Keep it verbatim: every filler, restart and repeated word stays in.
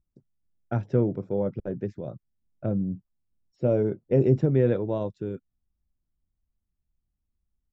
at all before I played this one. Um, so it, it took me a little while to